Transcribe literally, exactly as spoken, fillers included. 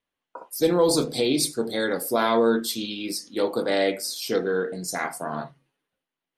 Thin rolls of paste prepared of flour, cheese, yolk of eggs, sugar, and saffron.